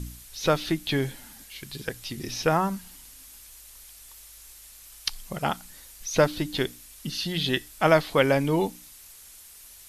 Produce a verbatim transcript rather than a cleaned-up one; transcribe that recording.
ça fait que je vais désactiver ça. Voilà, ça fait que ici j'ai à la fois l'anneau